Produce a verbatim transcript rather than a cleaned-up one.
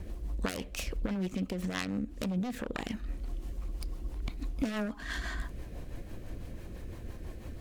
like when we think of them in a neutral way. Now,